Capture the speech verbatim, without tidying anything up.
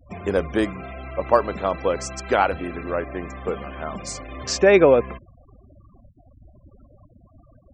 in a big apartment complex, it's got to be the right thing to put in a house. Stay with